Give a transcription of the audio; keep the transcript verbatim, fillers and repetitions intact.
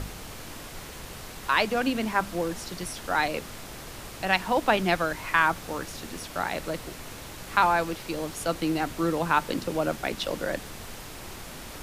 I don't even have words to describe, and I hope I never have words to describe, like, how I would feel if something that brutal happened to one of my children.